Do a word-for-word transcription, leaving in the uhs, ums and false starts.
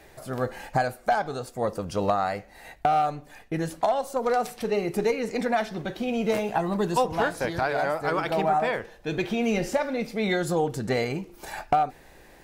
Had a fabulous fourth of July. Um, it is also, what else today? Today is International Bikini Day. I remember this oh, from last year. Oh, perfect. I, yes, I, I, I came prepared. The bikini is seventy-three years old today. Um,